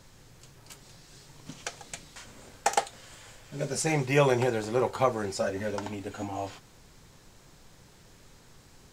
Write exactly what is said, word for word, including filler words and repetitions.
I got the same deal in here. There's a little cover inside of here that we need to come off.